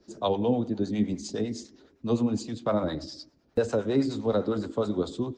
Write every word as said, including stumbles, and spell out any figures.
ao longo de dois mil e vinte e seis nos municípios paranaenses. Dessa vez, os moradores de Foz do Iguaçu